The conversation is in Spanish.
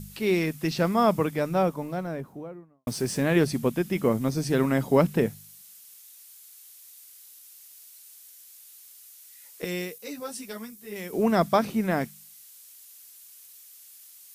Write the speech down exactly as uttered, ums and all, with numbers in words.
Que te llamaba porque andaba con ganas de jugar unos escenarios hipotéticos. No sé si alguna vez jugaste. Eh, es básicamente una página